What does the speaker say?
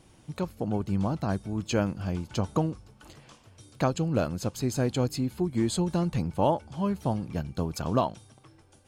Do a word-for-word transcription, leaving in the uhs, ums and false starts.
急服務電話大故障係作工。教宗良十四世再次呼籲蘇丹停火，開放人道走廊。